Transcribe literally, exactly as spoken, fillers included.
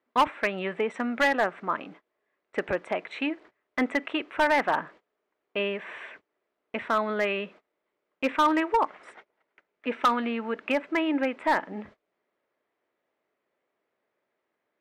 offering you this umbrella of mine to protect you and to keep forever. If, if only, if only what? If only you would give me in return